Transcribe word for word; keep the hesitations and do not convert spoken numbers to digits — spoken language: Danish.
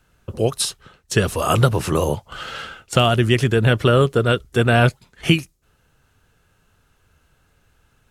brugt til at få andre på floor, så er det virkelig den her plade. Den er, den er helt